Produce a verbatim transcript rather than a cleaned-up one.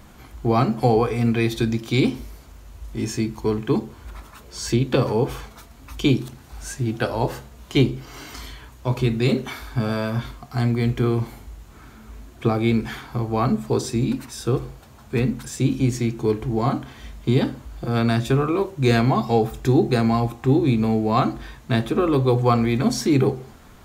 one over n raised to the k is equal to theta of k, theta of k. Okay, then uh, I'm going to plug in uh, one for c. So when c is equal to one, here uh, natural log gamma of two, gamma of two we know one, natural log of one we know zero.